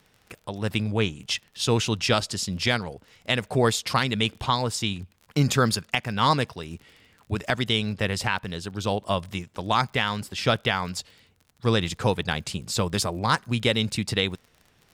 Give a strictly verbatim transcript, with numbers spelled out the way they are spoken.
a living wage, social justice in general, and of course trying to make policy in terms of economically with everything that has happened as a result of the, the lockdowns, the shutdowns related to COVID nineteen. So there's a lot we get into today with